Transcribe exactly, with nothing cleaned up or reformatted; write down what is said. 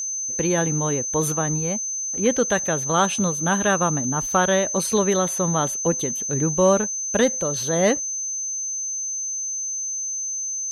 prijali moje pozvanie. Je to taká zvláštnosť, nahrávame na fare, oslovila som vás otec Ľubor, pretože